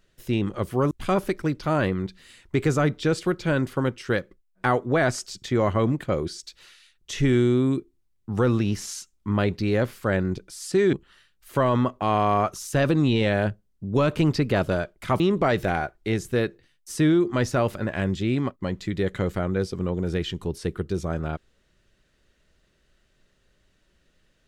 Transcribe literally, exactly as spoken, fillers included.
theme of re- perfectly timed, because I just returned from a trip out west to your home coast to release my dear friend Sue from our seven-year working together. What I mean by that is that Sue, myself, and Angie, my two dear co-founders of an organization called Sacred Design Lab,